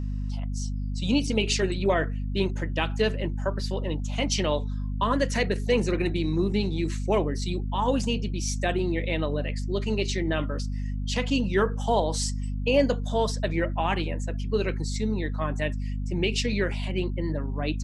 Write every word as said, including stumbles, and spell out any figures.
tense. So you need to make sure that you are being productive and purposeful and intentional on the type of things that are going to be moving you forward. So you always need to be studying your analytics, looking at your numbers, checking your pulse and the pulse of your audience, of people that are consuming your content, to make sure you're heading in the right